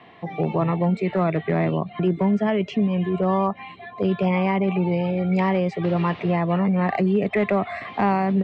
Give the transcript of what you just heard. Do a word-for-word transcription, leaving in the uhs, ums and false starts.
ကိုပေါ်တော့ဘုံချစ်တော့လို့ပြောရဲပေါ့ဒီဘုံစားတွေထိမြင်ပြီးတော့တေးတန်ရတဲ့လူတွေများတယ်ဆိုပြီးတော့မှတရားပေါ့နော်ညီမအရေးအတွက်တော့အာ